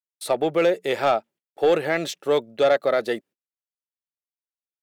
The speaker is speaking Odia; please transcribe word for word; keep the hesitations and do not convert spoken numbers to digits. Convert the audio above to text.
ସବୁବେଳେ ଏହା ଫୋରହ୍ୟାଣ୍ଡ ଷ୍ଟ୍ରୋକ୍ ଦ୍ୱାରା କରାଯାଇ